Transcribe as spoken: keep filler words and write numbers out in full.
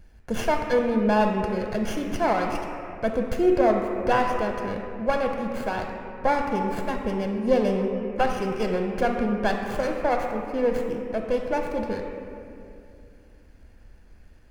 The shock only maddened her, and she charged, but the two dogs dashed at her, one at each side, barking, snapping, and yelling, rushing in and jumping back so fast and furiously that they flustered her.